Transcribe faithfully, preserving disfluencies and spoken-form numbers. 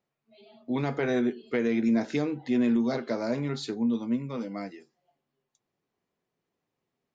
Una peregrinación tiene lugar cada año el segundo domingo de mayo.